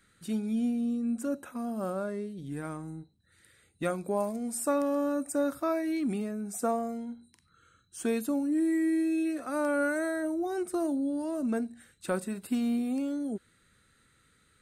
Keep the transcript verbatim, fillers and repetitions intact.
紧迎着太阳，阳光洒在海面上，水中鱼儿望着我们，悄悄地听。